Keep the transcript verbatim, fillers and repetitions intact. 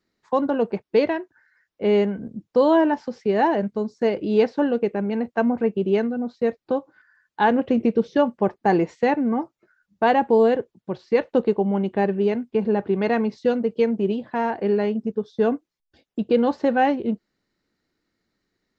fondo lo que esperan en toda la sociedad. Entonces, y eso es lo que también estamos requiriendo, ¿no es cierto?, a nuestra institución, fortalecernos para poder, por cierto, que comunicar bien, que es la primera misión de quien dirija en la institución, y que no se vaya,